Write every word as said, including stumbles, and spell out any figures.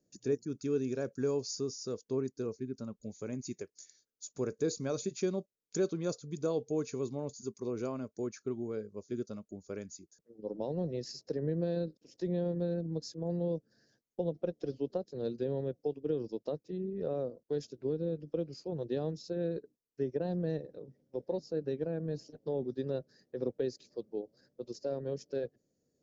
че трети отива да играе плейоф с вторите в лигата на конференциите. Според теб смяташ ли, че едно трето място би дало повече възможности за продължаване на повече кръгове в лигата на конференциите? Нормално, ние се стремиме да постигнем максимално по-напред резултати, нали? Да имаме по-добри резултати, а кое ще дойде добре дошло. Надявам се да играеме, въпросът е да играеме след нова година европейски футбол, да доставяме още